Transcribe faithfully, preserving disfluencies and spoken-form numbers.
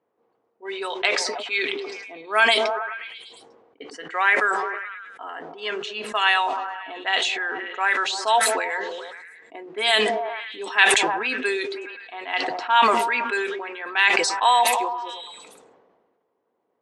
where you'll execute and run it. It's a driver uh, D M G file, and that's your driver software. And then you'll have to reboot, and at the time of reboot, when your Mac is off, you'll